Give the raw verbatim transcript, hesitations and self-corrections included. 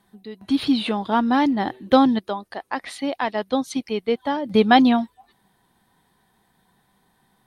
De diffusion Raman donne donc accès à la densité d'état des magnons.